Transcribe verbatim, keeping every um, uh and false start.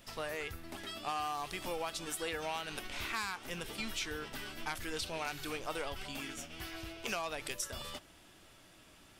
play. Uh, people are watching this later on in the past, in the future, after this one when I'm doing other L Ps. You know, all that good stuff.